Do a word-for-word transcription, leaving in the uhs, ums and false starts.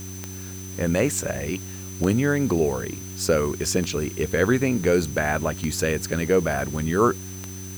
And they say, when you're in glory, so essentially if everything goes bad like you say it's going to go bad, when you're